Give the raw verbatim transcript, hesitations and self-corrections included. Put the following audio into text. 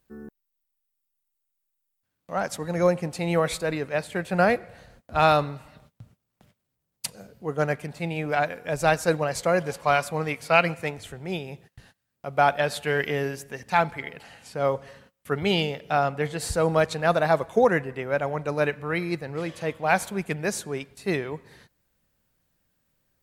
All right, so we're going to go and continue our study of Esther tonight. Um, we're going to continue, as I said when I started this class, one of the exciting things for me about Esther is the time period. So for me, um, there's just so much, and now that I have a quarter to do it, I wanted to let it breathe and really take last week and this week too